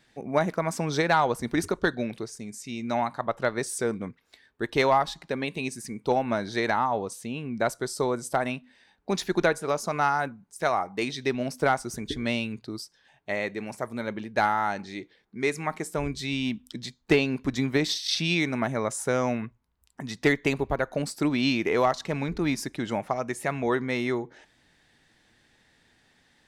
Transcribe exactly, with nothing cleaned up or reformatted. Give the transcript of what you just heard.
uma reclamação geral, assim. Por isso que eu pergunto, assim, se não acaba atravessando. Porque eu acho que também tem esse sintoma geral, assim, das pessoas estarem com dificuldade de se relacionar, sei lá, desde demonstrar seus sentimentos, é, demonstrar vulnerabilidade, mesmo uma questão de, de tempo, de investir numa relação, de ter tempo para construir. Eu acho que é muito isso que o João fala, desse amor meio...